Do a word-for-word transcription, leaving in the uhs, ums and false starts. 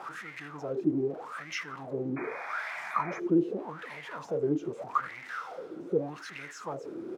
gegenseitige Anschuldigungen ansprechen und auch aus der Welt schaffen können. Für nicht zuletzt, weil